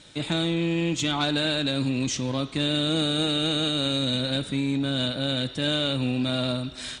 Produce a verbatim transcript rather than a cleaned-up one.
جعل له شركاء فيما آتاهما